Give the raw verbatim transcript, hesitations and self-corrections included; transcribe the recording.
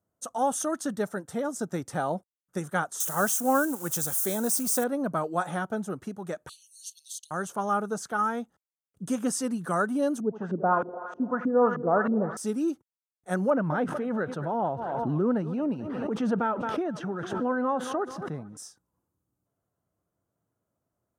It's all sorts of different tales that they tell. They've got Starsworn, which is a fantasy setting about what happens when people get powers when the stars fall out of the sky. Giga City Guardians, which is about superheroes guarding their city. And one of my favorites of all, Luna Uni, which is about kids who are exploring all sorts of things.